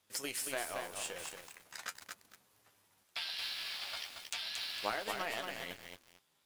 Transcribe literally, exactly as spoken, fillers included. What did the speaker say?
Fleet fat. Oh shit. Why are they my enemy?